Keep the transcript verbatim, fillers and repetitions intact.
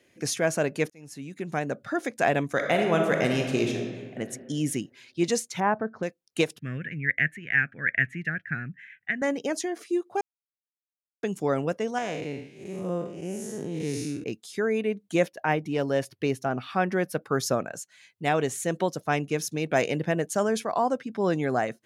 the stress out of gifting so you can find the perfect item for anyone for any occasion. And it's easy. You just tap or click gift mode in your Etsy app or Etsy dot com and then answer a few questions for and what they like. A curated gift idea list based on hundreds of personas. Now it is simple to find gifts made by independent sellers for all the people in your life.